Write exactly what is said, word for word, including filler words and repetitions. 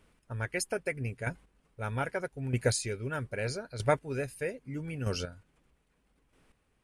Amb aquesta tècnica, la marca de comunicació d'una empresa es va poder fer lluminosa.